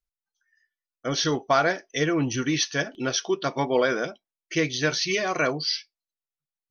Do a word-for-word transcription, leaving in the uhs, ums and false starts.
El seu pare era un jurista nascut a Poboleda que exercia a Reus.